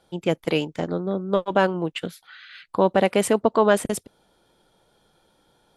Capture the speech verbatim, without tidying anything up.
a treinta, no, no, no van muchos. Como para que sea un poco más